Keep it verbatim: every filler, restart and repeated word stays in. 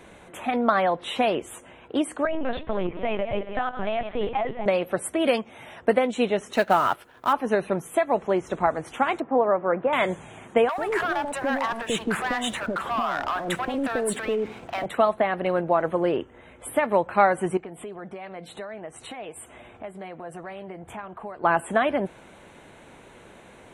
ten-mile chase. East Greenbush police say that they stopped Nancy Esme for speeding, but then she just took off. Officers from several police departments tried to pull her over again. They only caught up to her after she crashed her car on twenty-third Street and twelfth Avenue in Waterville. Several cars, as you can see, were damaged during this chase. Esme was arraigned in town court last night and